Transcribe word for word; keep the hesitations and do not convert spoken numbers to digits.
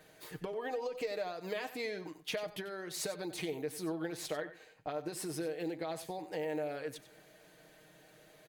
But we're going to look at uh, Matthew chapter seventeen. This is where we're going to start. Uh, this is uh, in the gospel, and uh, it's